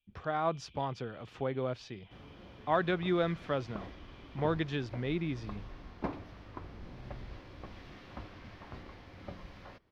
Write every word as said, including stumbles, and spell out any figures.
proud sponsor of Fuego F C. R W M Fresno, mortgages made easy.